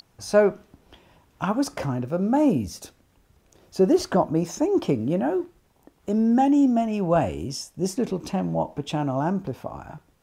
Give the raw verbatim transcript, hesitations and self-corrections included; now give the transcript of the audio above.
So I was kind of amazed. So this got me thinking, you know, in many, many ways, this little ten watt per channel amplifier